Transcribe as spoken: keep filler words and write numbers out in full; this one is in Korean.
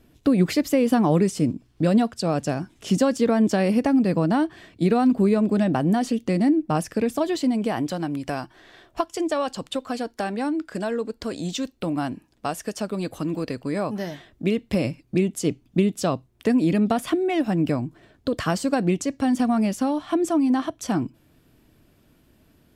또 육십 세 이상 어르신, 면역 저하자, 기저질환자에 해당되거나 이러한 고위험군을 만나실 때는 마스크를 써주시는 게 안전합니다. 확진자와 접촉하셨다면 그날로부터 이 주 동안 마스크 착용이 권고되고요. 네. 밀폐, 밀집, 밀접 등 이른바 삼밀 환경, 또 다수가 밀집한 상황에서 함성이나 합창,